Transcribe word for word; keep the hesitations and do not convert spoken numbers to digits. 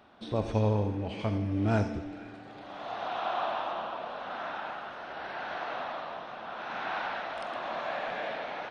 مصطفى محمد